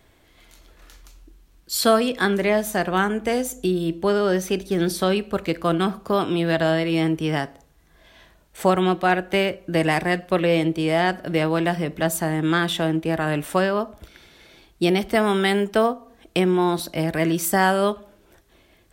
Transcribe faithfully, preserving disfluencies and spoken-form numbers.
Soy Andrea Cervantes y puedo decir quién soy porque conozco mi verdadera identidad. Formo parte de la red por la identidad de Abuelas de Plaza de Mayo en Tierra del Fuego y en este momento hemos eh, realizado